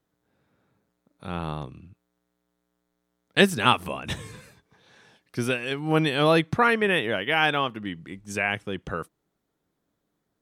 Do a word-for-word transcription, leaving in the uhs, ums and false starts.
Um, it's not fun. Because when, like, priming it, you're like, I don't have to be exactly perfect.